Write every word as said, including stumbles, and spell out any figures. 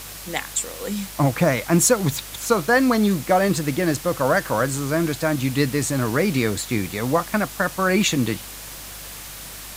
naturally. Okay, and so so then when you got into the Guinness Book of Records, as I understand you did this in a radio studio, what kind of preparation did you...